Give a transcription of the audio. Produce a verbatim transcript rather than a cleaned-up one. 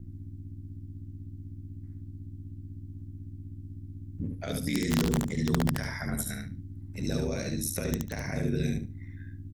قصدي اللون اللون بتاعها مثلا، اللي هو الستايل بتاعها